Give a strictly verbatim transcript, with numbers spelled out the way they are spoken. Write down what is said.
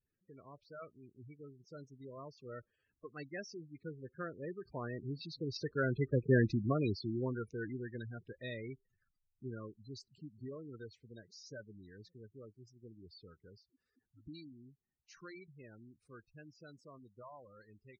kind of opts out and, and he goes and signs a deal elsewhere. But my guess is because of the current labor client, he's just going to stick around and take that guaranteed money. So you wonder if they're either going to have to, A, you know, just keep dealing with this for the next seven years, because I feel like this is going to be a circus. B, trade him for ten cents on the dollar and take